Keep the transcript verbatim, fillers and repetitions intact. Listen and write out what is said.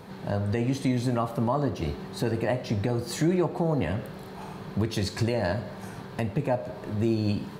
Um, they used to use it in ophthalmology, so they could actually go through your cornea, which is clear, and pick up the